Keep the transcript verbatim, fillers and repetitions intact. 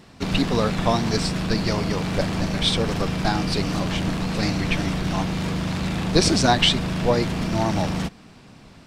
People are calling this the yo-yo effect, and there's sort of a bouncing motion of the plane returning to normal. This is actually quite normal.